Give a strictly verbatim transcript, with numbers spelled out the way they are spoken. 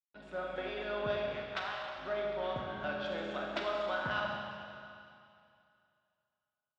Felt fade away, I'm grateful, a chance like what's my out.